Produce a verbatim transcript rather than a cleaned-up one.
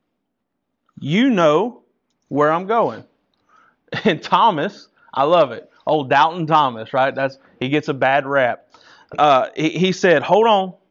You know where I'm going. And Thomas, I love it. Old Doubting Thomas, right? That's he gets a bad rap. Uh, he, he said, hold on.